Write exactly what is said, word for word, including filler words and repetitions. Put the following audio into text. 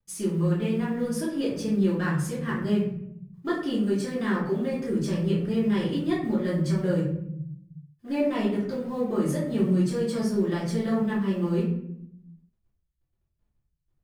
Xỉu em đê năm luôn xuất hiện trên nhiều bảng xếp hạng game. Bất kỳ người chơi nào cũng nên thử trải nghiệm game này ít nhất một lần trong đời. Game này được tung hô bởi rất nhiều người chơi cho dù là chơi lâu năm hay mới.